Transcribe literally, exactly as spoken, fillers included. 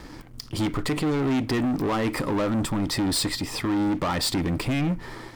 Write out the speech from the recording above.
He particularly didn't like eleven twenty-two sixty-three by Stephen King.